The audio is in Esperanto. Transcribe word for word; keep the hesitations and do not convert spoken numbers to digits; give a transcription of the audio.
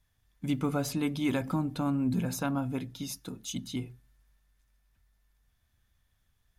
Vi povas legi rakonton de la sama verkisto ĉi tie.